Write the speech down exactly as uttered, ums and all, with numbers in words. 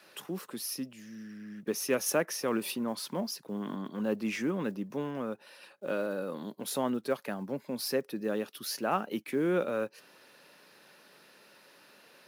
trouve que c'est du bah, c'est à ça que sert le financement, c'est qu'on on a des jeux, on a des bons, heu heu, on on sent un auteur qui a un bon concept derrière tout cela et que, heu